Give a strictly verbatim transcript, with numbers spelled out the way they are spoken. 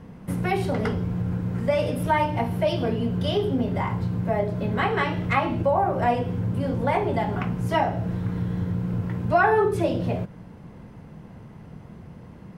Especially, they, it's like a favor, you gave me that, but in my mind, I borrow, I, you lend me that money. So, borrow taken.